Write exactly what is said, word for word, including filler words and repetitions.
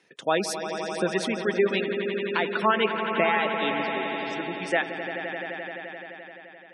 twice. So this week we're doing iconic bad eighties movies. The movies that